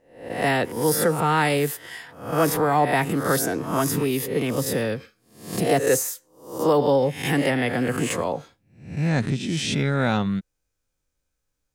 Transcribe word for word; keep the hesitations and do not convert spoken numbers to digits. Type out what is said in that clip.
that will survive once we're all back in person, once we've been able to, to get this global pandemic under control. Yeah, could you share um,